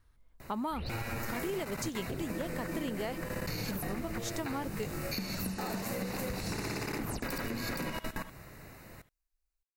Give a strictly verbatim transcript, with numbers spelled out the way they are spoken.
அம்மா, கடையில வச்சு என்கிட்ட ஏன் கத்துறீங்க? எனக்கு ரொம்ப கஷ்டமா இருக்கு.